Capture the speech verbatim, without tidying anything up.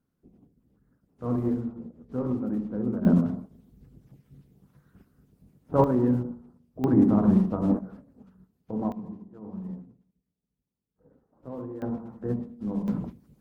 Se oli, se oli niistä ylemmä. Se oli kuritarvittanut oman positioon. Se oli petnut